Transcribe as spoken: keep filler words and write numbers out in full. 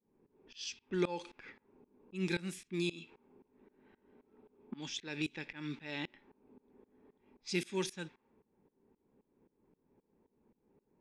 Sploc ingrănsni, moș la vita campè, se forse